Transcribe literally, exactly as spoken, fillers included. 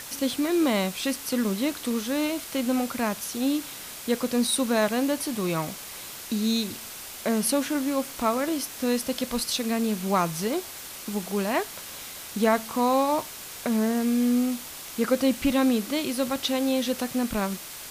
Jesteśmy my, wszyscy ludzie, którzy w tej demokracji jako ten suweren decydują. I social view of power jest, to jest takie postrzeganie władzy w ogóle jako, um, jako tej piramidy i zobaczenie, że tak naprawdę